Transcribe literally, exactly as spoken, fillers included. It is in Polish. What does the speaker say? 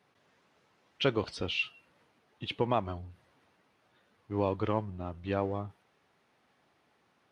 Czego chcesz? Idź po mamę. Była ogromna, biała.